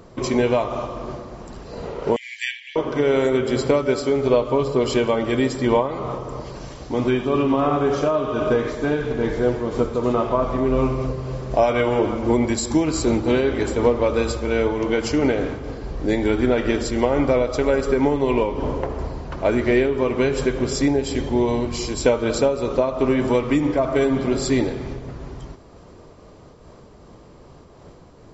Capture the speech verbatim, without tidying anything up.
cineva. Un dialog înregistrat de Sfântul Apostol și Evanghelist Ioan. Mântuitorul mai are și alte texte, de exemplu, în Săptămâna Patimilor are un, un discurs întreg, este vorba despre o rugăciune din grădina Ghețimani, dar acela este monolog. Adică el vorbește cu sine și, cu, și se adresează Tatălui vorbind ca pentru sine.